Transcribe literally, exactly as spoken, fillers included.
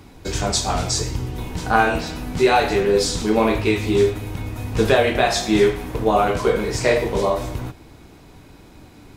Transparency. And the idea is we want to give you the very best view of what our equipment is capable of.